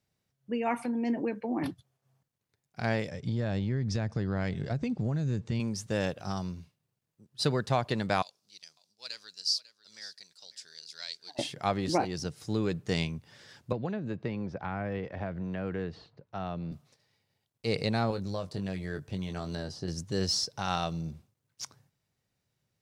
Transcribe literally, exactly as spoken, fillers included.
we are from the minute we're born. I, yeah, you're exactly right. I think one of the things that, um, so we're talking about, you know, whatever this American culture is, right? Which obviously right. is a fluid thing. But one of the things I have noticed, um, and I would love to know your opinion on this, is this, um,